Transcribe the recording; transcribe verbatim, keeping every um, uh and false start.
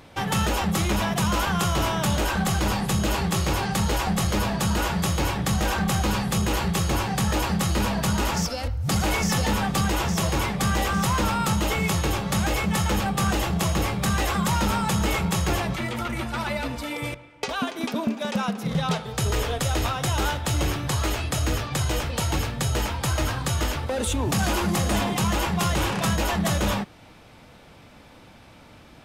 Shoot.